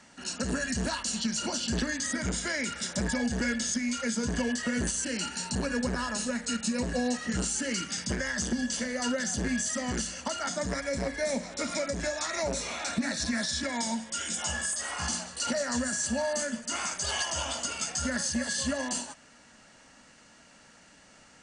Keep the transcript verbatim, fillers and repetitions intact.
The British passages pushing dreams to the fame. A dope M C is a dope M C. With or without a record deal, all can see. And that's who K R S V songs. I'm not the run of the mill, but for the mill I don't. Yes, yes, y'all. K R S One. Yes, yes, y'all.